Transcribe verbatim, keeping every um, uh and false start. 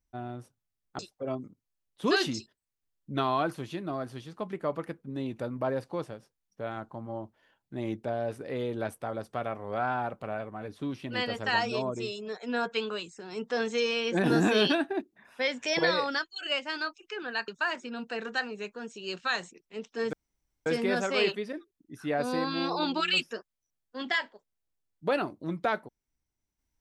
Ah, pero sushi. Sushi. No, el sushi no, el sushi es complicado porque necesitan varias cosas. O sea, como necesitas eh, las tablas para rodar, para armar el sushi, Bueno, necesitas está algún bien, nori. sí, no, no tengo eso. Entonces, no sé. Pero es que no, Pues, una hamburguesa no, porque no la que fácil, un perro también se consigue fácil. Entonces, ¿es que es no algo sé, difícil? Y si un, un hacemos, burrito, un taco. bueno, un taco.